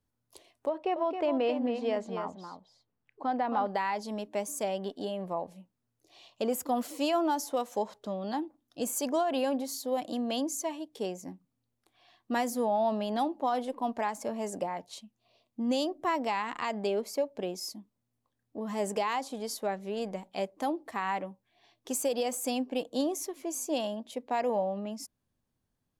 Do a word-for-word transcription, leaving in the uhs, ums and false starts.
Por que vou temer nos dias maus, quando a maldade me persegue e envolve? Eles confiam na sua fortuna e se gloriam de sua imensa riqueza. Mas o homem não pode comprar seu resgate, nem pagar a Deus seu preço. O resgate de sua vida é tão caro que seria sempre insuficiente para o homem